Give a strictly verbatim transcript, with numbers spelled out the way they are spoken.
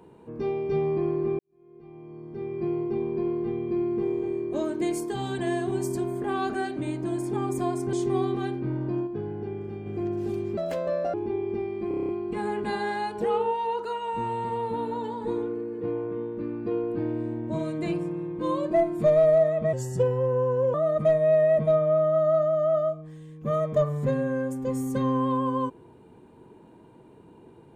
Und ich ohne uns zu fragen, mit uns raus aus beschwommen. Gerne tragen. Und ich, und ich fühle mich so wieder. Und du fühlst dich so.